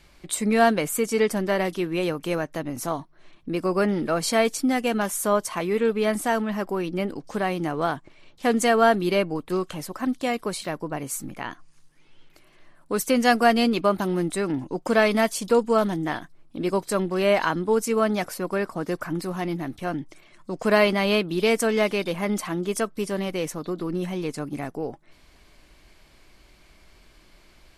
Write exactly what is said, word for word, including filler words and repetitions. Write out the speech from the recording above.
중요한 메시지를 전달하기 위해 여기에 왔다면서 미국은 러시아의 침략에 맞서 자유를 위한 싸움을 하고 있는 우크라이나와 현재와 미래 모두 계속 함께할 것이라고 말했습니다. 오스틴 장관은 이번 방문 중 우크라이나 지도부와 만나 미국 정부의 안보 지원 약속을 거듭 강조하는 한편 우크라이나의 미래 전략에 대한 장기적 비전에 대해서도 논의할 예정이라고